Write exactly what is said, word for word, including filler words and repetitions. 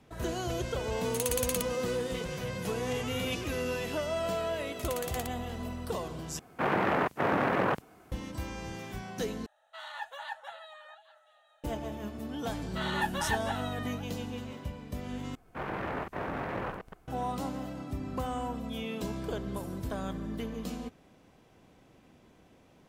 Tư tội về đi cười hỡi thôi em còn gì tình em lạnh lùng ra đi qua bao nhiêu cơn mộng tan đi